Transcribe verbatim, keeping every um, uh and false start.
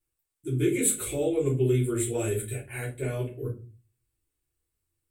The biggest call in a believer's life to act out or